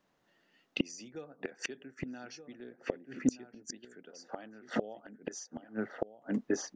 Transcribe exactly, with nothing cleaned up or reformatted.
Die Sieger der Viertelfinalspiele qualifizierten sich für das Final Four ein